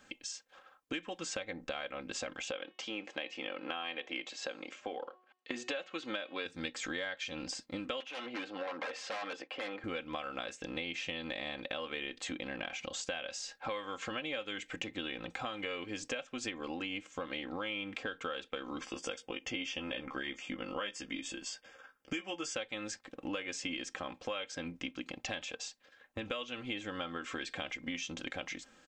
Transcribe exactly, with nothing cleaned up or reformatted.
Leopold the Second died on December seventeenth, nineteen oh nine, at the age of seventy-four. His death was met with mixed reactions. In Belgium, he was mourned by some as a king who had modernized the nation and elevated it to international status. However, for many others, particularly in the Congo, his death was a relief from a reign characterized by ruthless exploitation and grave human rights abuses. Leopold the Second's legacy is complex and deeply contentious. In Belgium, he is remembered for his contribution to the country's